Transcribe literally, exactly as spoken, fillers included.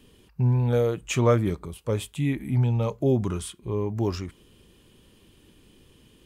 человека, спасти именно образ Божий.